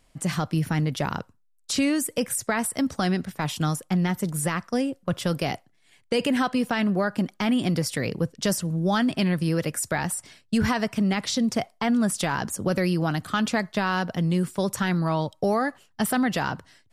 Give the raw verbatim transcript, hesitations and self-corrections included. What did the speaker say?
to help you find a job. Choose Express Employment Professionals, and that's exactly what you'll get. They can help you find work in any industry. With just one interview at Express, you have a connection to endless jobs, whether you want a contract job, a new full-time role, or a summer job.